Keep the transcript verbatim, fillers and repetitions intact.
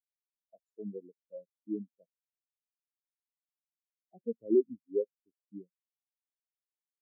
Aufgrund del Vers vierundsechzig. Ek het hulle die woord gegee.